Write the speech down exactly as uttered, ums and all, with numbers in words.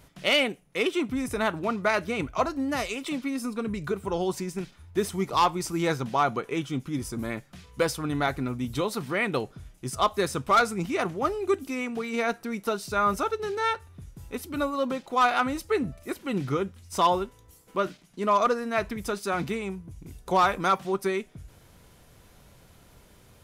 And Adrian Peterson had one bad game. Other than that, Adrian Peterson's going to be good for the whole season. This week, obviously, he has a bye, but Adrian Peterson, man, best running back in the league. Joseph Randle is up there. Surprisingly, he had one good game where he had three touchdowns. Other than that, it's been a little bit quiet. I mean, it's been it's been good, solid. But, you know, other than that three touchdown game, quiet. Matt Forte,